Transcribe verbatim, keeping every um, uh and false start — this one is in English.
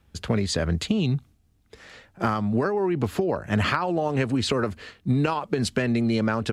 twenty seventeen. Um, where were we before? And how long have we sort of not been spending the amount of